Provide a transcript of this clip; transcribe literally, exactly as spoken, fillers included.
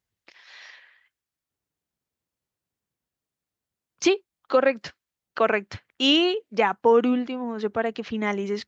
Sí, correcto, correcto. Y ya por último, José, para que finalices